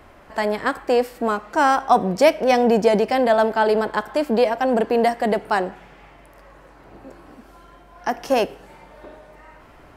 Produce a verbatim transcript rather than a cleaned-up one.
Katanya aktif, maka objek yang dijadikan dalam kalimat aktif dia akan berpindah ke depan. A cake.